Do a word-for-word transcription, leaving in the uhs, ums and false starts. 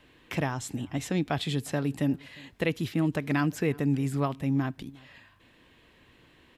krásny. Aj sa mi páči, že celý ten tretí film tak rámcuje ten vizuál tej mapy.